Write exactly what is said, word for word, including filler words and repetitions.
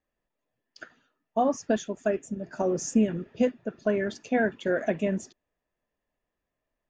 All special fights in the Colosseum pit the player's character against